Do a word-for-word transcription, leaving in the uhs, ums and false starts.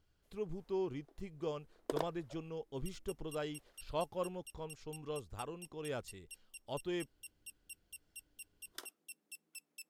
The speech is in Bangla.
পুত্রভূত ঋত্বিকগণ তোমাদের জন্য অভীষ্টপ্রদায়ী সকর্মক্ষম সোমরস ধারণ করে আছে, অতএব